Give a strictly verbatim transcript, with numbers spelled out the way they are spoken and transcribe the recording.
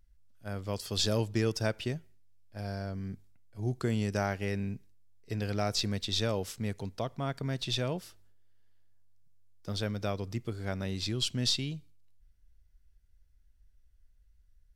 Uh, wat voor zelfbeeld heb je? Um, hoe kun je daarin in de relatie met jezelf meer contact maken met jezelf? Dan zijn we daardoor dieper gegaan naar je zielsmissie.